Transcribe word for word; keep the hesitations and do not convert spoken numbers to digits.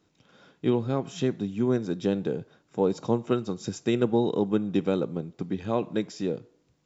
it will help shape the U N's agenda for its Conference on Sustainable Urban Development to be held next year